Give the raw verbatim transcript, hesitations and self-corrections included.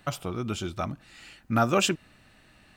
αυτό δεν το συζητάμε, να δώσει